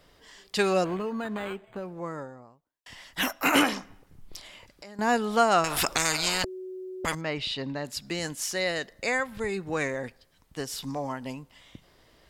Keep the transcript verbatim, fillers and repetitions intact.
to illuminate the world. And I love our information that's being said everywhere this morning.